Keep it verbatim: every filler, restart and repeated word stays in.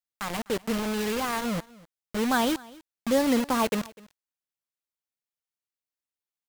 อ่านหนังสือพิมพ์มันมีหรือยังรู้ไหมเรื่องนั้นกลายเป็น